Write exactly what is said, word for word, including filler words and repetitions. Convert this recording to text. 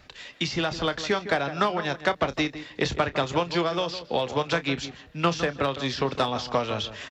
I si la selecció encara no ha guanyat cap partit és perquè els bons jugadors o els bons equips no sempre els hi surten les coses.